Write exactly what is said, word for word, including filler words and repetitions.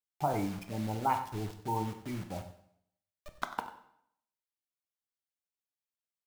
page when the latter is scoring feedback.